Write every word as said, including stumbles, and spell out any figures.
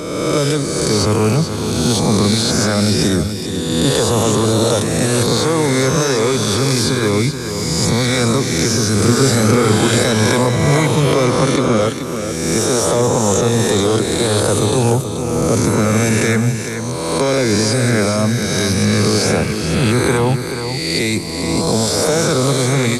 വലിയ പറഞ്ഞു കോംപ്രമൈസ് ചെയ്തു. ഉയർന്ന രോഗി endo que se siente en la República en el tema muy puntual particular que es el estado como tal interior que Catatumbo, particularmente toda la violencia generada desde el dinero de este año. Y yo creo que como se está desarrollando